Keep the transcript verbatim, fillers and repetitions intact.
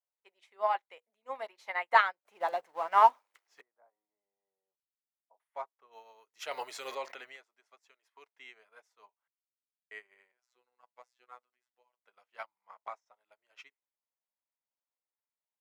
sedici volte, di numeri ce n'hai tanti dalla tua, no? Sì, dai. Ho fatto, diciamo, mi sono tolte le mie soddisfazioni sportive, adesso eh, sono un appassionato di sport e la fiamma passa nella mia città.